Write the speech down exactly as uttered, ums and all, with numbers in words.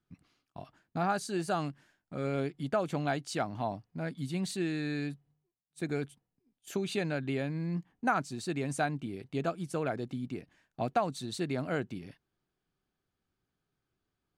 好，那它事实上，呃，以道琼来讲哈，那已经是这个出现了连纳指是连三跌，跌到一周来的低点，哦，道指是连二跌。